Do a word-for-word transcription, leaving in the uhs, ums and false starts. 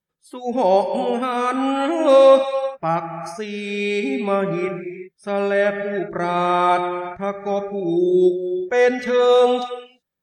สุหหันปักสีมหิตสแลผู้ปราดถ้าก็ผูกเป็นเชิง